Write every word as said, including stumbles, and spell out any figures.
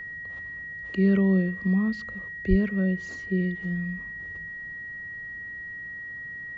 герои в масках первая серия